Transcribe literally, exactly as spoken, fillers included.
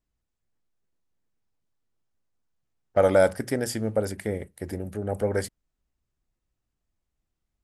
Para la edad que tiene, sí me parece que, que tiene un- una progresión.